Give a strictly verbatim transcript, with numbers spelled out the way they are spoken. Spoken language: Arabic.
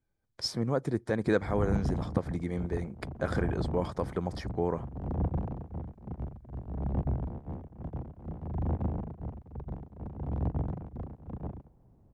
بس من وقت للتاني كده بحاول انزل اخطف لي جيمين بينج، اخر الاسبوع اخطف لي ماتش كوره.